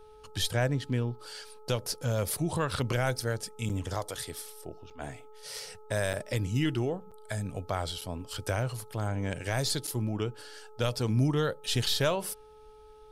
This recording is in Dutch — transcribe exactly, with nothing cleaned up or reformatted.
bestrijdingsmiddel dat uh, vroeger gebruikt werd in rattengif, volgens mij. Uh, en hierdoor, en op basis van getuigenverklaringen, rijst het vermoeden dat de moeder zichzelf